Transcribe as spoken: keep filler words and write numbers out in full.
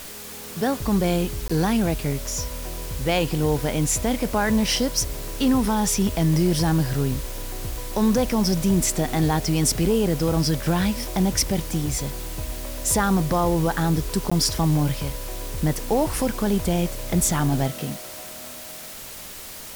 Welkom bij Line Records. Wij geloven in sterke partnerships, innovatie en duurzame groei. Ontdek onze diensten en laat u inspireren door onze drive en expertise. Samen bouwen we aan de toekomst van morgen, met oog voor kwaliteit en samenwerking.